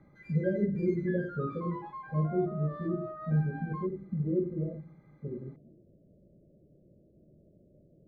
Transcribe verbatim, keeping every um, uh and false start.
There are a great deal of hotels, cottage retreats, and businesses where they are stable.